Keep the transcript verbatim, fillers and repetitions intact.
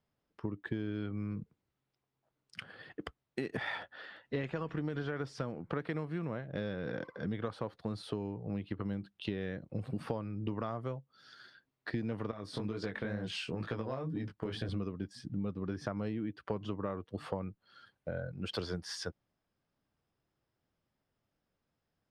porque é, é aquela primeira geração. Para quem não viu, não é? A Microsoft lançou um equipamento que é um telefone dobrável, que na verdade são dois ecrãs, um de cada lado, e depois tens uma dobradiça, uma dobradiça a meio, e tu podes dobrar o telefone uh, nos trezentos e sessenta.